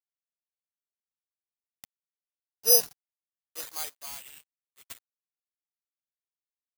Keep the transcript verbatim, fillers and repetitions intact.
This is my body.